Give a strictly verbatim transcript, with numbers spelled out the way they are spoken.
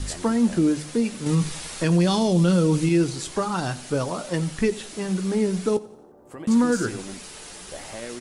sprang to his feet, and, and we all know he is a spry fella, and pitched into me as though murder.